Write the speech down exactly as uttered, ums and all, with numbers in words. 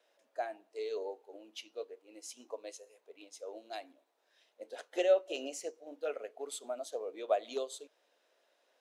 o con un chico que tiene cinco meses de experiencia o un año. Entonces creo que en ese punto el recurso humano se volvió valioso.